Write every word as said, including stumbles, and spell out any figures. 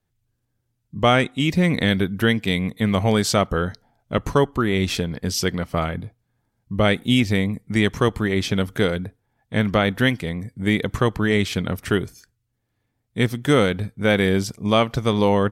By eating and drinking in the Holy Supper, appropriation is signified. By eating, the appropriation of good, and by drinking, the appropriation of truth. If good, that is, love to the Lord